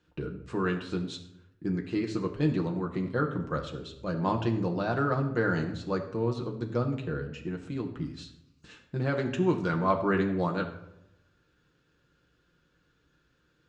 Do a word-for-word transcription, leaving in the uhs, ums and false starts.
For instance, in the case of a pendulum working air compressors, by mounting the latter on bearings like those of the gun carriage in a field piece, and having two of them operating one at